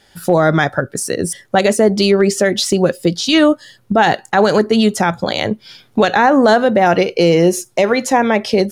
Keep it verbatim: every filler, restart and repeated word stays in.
for my purposes. Like I said, do your research, see what fits you. But I went with the Utah plan. What I love about it is every time my kids